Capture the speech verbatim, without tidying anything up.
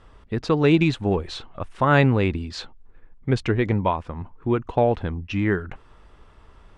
It's a lady's voice, a fine lady's." Mister Higginbotham, who had called him, jeered.